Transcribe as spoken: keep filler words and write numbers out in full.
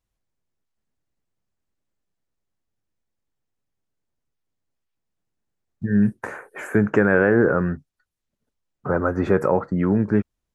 Mhm. Ich finde generell, ähm, wenn man sich jetzt auch die Jugendlichen